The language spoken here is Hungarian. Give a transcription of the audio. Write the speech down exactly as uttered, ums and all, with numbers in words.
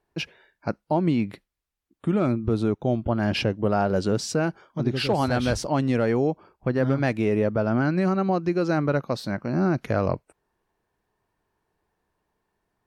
hát amíg különböző komponensekből áll ez össze, addig soha összes. nem lesz annyira jó, hogy ebbe nem. megérje belemenni, hanem addig az emberek azt mondják, hogy kell a